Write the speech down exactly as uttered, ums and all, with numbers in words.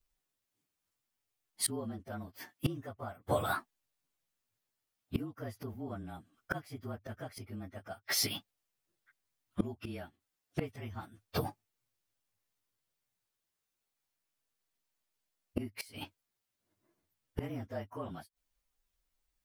Suomentanut Inka Parpola. Julkaistu vuonna kaksituhattakaksikymmentäkaksi. Lukija Petri Hanttu. yksi. Perjantai kolmas.